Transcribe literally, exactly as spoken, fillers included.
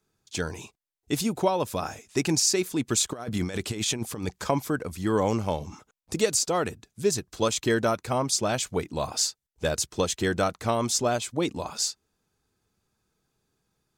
journey. If you qualify, they can safely prescribe you medication from the comfort of your own home. To get started, visit plushcare.com slash weight loss. That's plushcare.com slash weight loss.